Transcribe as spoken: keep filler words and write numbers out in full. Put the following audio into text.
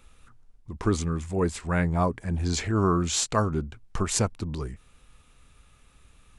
The prisoner's voice rang out, and his hearers started perceptibly.